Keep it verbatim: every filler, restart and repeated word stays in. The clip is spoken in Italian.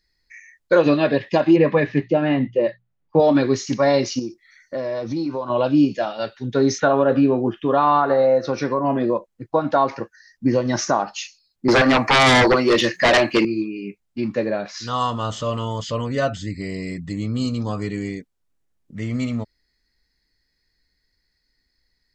Però secondo me per capire poi effettivamente come questi paesi eh, vivono la vita dal punto di vista lavorativo, culturale, socio-economico e quant'altro, bisogna starci. Bisogna un po', come dire, cercare anche di, di integrarsi. No, ma sono, sono viaggi che devi minimo avere, devi minimo